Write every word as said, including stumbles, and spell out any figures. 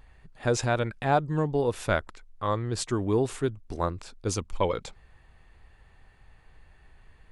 has had an admirable effect on Mister Wilfrid Blunt as a poet.